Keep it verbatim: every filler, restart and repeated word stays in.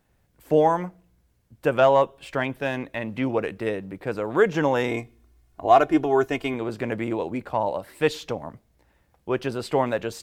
form, develop, strengthen, and do what it did. Because originally, a lot of people were thinking it was going to be what we call a fish storm, which is a storm that just